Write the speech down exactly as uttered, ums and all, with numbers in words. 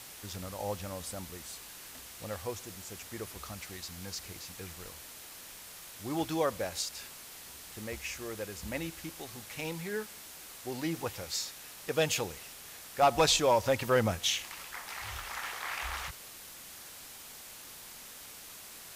and at all General Assemblies when they're hosted in such beautiful countries, and in this case in Israel. We will do our best to make sure that as many people who came here will leave with us eventually. God bless you all. Thank you very much.